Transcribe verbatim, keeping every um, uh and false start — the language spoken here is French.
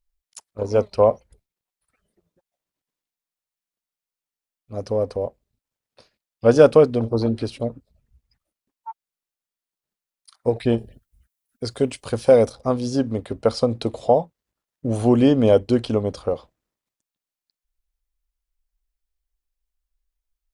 Vas-y, à toi. À toi, à toi. Vas-y, à toi de me poser une question. Ok. Est-ce que tu préfères être invisible mais que personne te croit ou voler mais à deux kilomètres heure?